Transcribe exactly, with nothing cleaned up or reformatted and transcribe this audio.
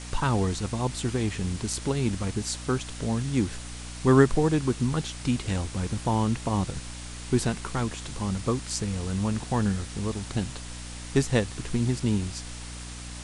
powers of observation displayed by this firstborn youth were reported with much detail by the fond father, who sat crouched upon a boat sail in one corner of the little tent, his head between his knees.